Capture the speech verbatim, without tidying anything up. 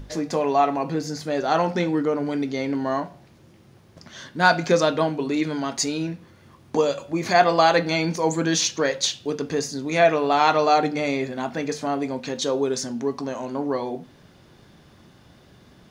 actually told a lot of my businessmen, I don't think we're going to win the game tomorrow. Not because I don't believe in my team, but we've had a lot of games over this stretch with the Pistons. We had a lot, a lot of games, and I think it's finally going to catch up with us in Brooklyn on the road.